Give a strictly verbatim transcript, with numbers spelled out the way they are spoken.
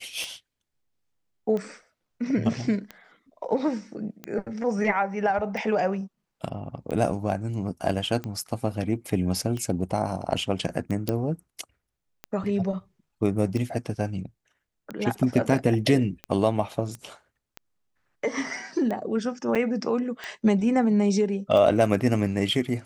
اوف. اوف. فظيعة دي، لا رد حلو قوي. آه لا، وبعدين علاشات مصطفى غريب في المسلسل بتاع أشغال شقة اتنين دوت. رهيبة. ويوديني في حتة تانية. لا شفت انت ف... بتاعت الجن، اللهم احفظنا. لا، وشفت وهي بتقول له مدينة من نيجيريا. اه لا، مدينة من نيجيريا.